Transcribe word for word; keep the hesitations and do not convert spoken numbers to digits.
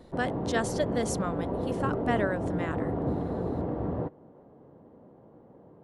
But just at this moment, he thought better of the matter.